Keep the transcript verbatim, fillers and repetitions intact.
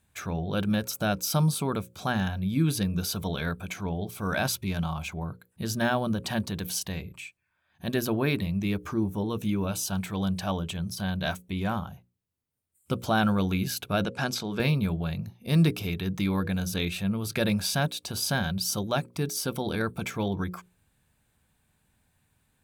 Troll admits that some sort of plan using the Civil Air Patrol for espionage work is now in the tentative stage and is awaiting the approval of U S Central Intelligence and F B I. The plan released by the Pennsylvania wing indicated the organization was getting set to send selected Civil Air Patrol recruits